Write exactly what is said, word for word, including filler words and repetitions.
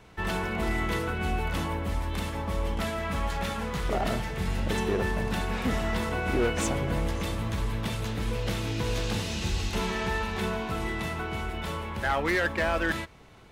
Wow, that's beautiful. You look so nice. Now we are gathered